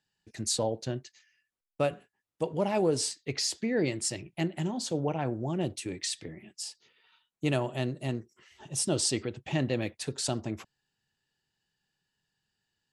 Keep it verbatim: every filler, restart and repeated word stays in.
consultant. But but what I was experiencing, and, and also what I wanted to experience, you know, and, and it's no secret, the pandemic took something from